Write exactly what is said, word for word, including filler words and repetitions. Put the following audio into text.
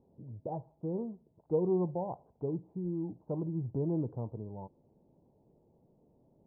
best thing, go to the boss. Go to somebody who's been in the company long.